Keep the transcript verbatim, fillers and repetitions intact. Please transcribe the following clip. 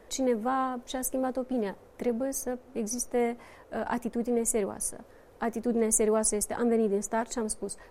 cineva și-a schimbat opinia. Trebuie să existe uh, atitudine serioasă. Atitudinea serioasă este, am venit din start și am spus,